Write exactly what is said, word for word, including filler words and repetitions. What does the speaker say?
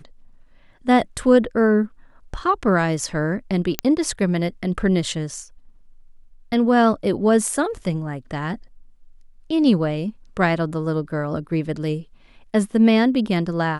that 'twould er pauperize her and be indiscriminate and pernicious. And well, it was something like that. Anyway, bridled the little girl aggrievedly, as the man began to laugh.